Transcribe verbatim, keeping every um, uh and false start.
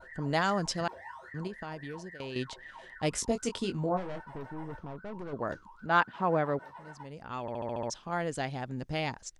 From now until I'm seventy-five years of age, I expect to keep more or less busy with my regular work, not, however, working as many hours as hard as I have in the past.